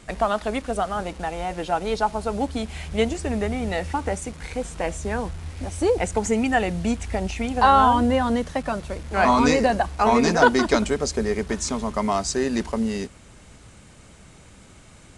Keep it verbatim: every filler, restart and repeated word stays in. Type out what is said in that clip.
Tu es en entrevue présentement avec Marie-Ève Janvier et Jean-François Brault qui viennent juste de nous donner une fantastique prestation. Merci. Est-ce qu'on s'est mis dans le beat country vraiment? Ah, on est, on est très country. Ouais. On, on est, est dedans. On, on est, est dans le beat country parce que les répétitions ont commencé. Les premiers...